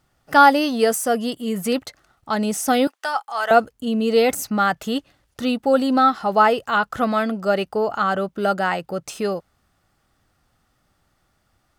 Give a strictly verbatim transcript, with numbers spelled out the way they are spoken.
ले यसअघि इजिप्ट अनि संयुक्त अरब इमिरेट्समाथि त्रिपोलीमा हवाई आक्रमण गरेको आरोप लगाएको थियो।